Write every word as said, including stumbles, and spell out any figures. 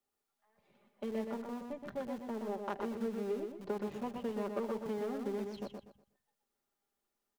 Elle a commencé très récemment à évoluer dans le championnat européen des nations.